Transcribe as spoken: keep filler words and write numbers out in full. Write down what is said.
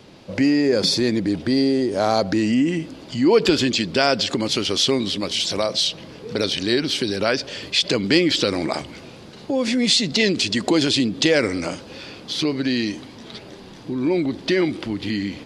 B, a C N B B, a A B I e outras entidades como a Associação dos Magistrados Brasileiros Federais também estarão lá. Houve um incidente de coisas internas sobre o longo tempo de